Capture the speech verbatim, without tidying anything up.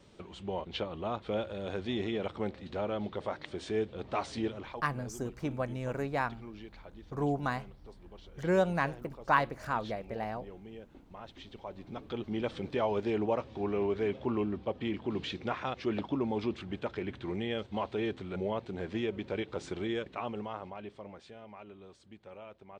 الأسبوع إن شاء الله فهذه هي رقمنة الإدارة مكافحة الفساد تعصير الحوض อ่านหนังสือพิมพ์วันนี้หรือยังรู้ไหมเรื่องนั้นเป็นกลายเป็นข่าวใหญ่ไปแล้วما عادش باش تقعد يتنقل الملف نتاعو هذا الورق وهذا كله البابي كله باش يتنحى شو اللي كله موجود في البطاقة الإلكترونية معطيات المواطن هذه بطريقة سرية يتعامل معها مع لي فارماسيان مع السبيطارات مع